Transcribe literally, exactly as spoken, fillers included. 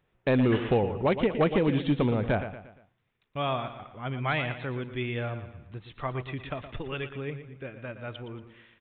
and move forward? Why can't why can't we just do something like that? Well, I mean, my answer would be um, this is probably too tough politically. That, that that's what would